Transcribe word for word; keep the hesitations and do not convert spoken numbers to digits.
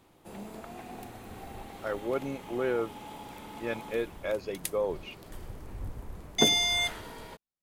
I wouldn't live in it as a ghost.